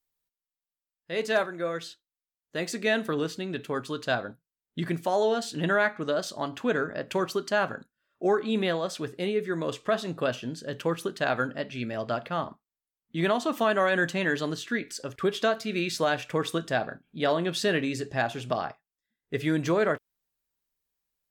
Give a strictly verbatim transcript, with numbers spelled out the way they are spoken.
Hey Tavern Goers! Thanks again for listening to Torchlit Tavern. You can follow us and interact with us on Twitter at Torchlit Tavern, or email us with any of your most pressing questions at torchlittavern at gmail dot com. You can also find our entertainers on the streets of twitch.tv slash torchlittavern, yelling obscenities at passersby. If you enjoyed our